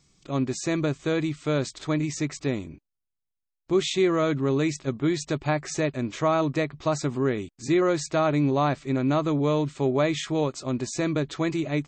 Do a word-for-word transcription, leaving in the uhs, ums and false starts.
on December thirty-first twenty sixteen. Bushiroad released a booster pack set and trial deck plus of Re: Zero Starting Life in Another World for Wei Schwartz on December twenty-eighth